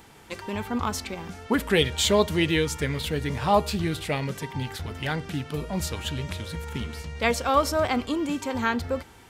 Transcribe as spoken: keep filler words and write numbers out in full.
Bühne from Austria. We've created short videos demonstrating how to use drama techniques with young people on socially inclusive themes. There's also an in-detail handbook